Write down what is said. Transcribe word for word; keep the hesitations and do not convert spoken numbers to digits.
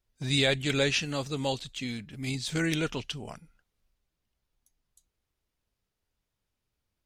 The adulation of the multitude means very little to one.